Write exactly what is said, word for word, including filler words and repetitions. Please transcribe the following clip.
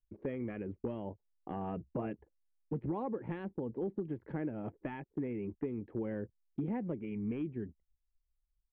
saying that as well. Uh, but with Robert Hassel, it's also just kind of a fascinating thing to where he had like a major